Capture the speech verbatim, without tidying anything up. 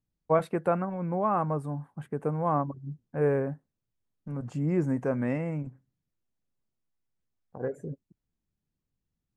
Eu acho que tá no, no Amazon. Acho que tá no Amazon. É, no Disney também. Parece.